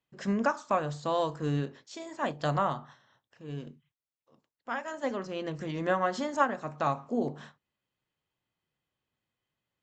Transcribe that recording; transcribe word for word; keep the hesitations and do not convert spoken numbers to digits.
금각사였어. 그 신사 있잖아. 그 빨간색으로 돼 있는 그 유명한 신사를 갔다 왔고,